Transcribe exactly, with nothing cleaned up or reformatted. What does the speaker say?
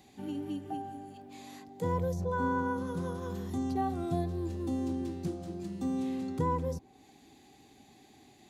Teruslah jalan, terus